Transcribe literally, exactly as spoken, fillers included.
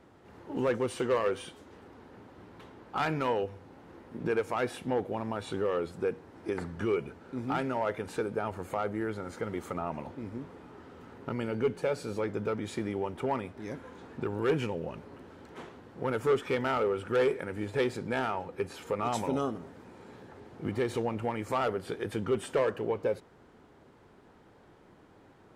like with cigars, I know that if I smoke one of my cigars that is good, mm-hmm. I know I can sit it down for five years and it's going to be phenomenal. Mm-hmm. I mean, a good test is like the W C D one twenty, yeah. the original one. When it first came out, it was great, and if you taste it now, it's phenomenal. It's phenomenal. If you taste the one twenty-five, it's a, it's a good start to what that's